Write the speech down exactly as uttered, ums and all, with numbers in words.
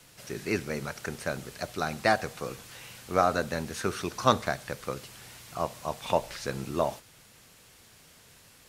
It is very much concerned with applying that approach rather than the social contract approach of, of Hobbes and Locke.